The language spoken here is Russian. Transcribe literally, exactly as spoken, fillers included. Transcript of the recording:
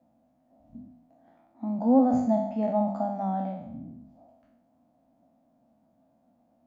голос на первом канале